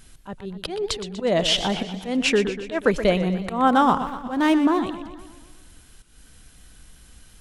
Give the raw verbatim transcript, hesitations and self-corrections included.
I begin to wish I had ventured everything and gone off when I might.